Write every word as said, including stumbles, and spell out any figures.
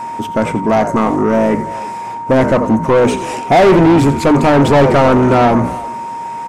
Special Black Mountain rag. Back up and push. I even use it sometimes like on um,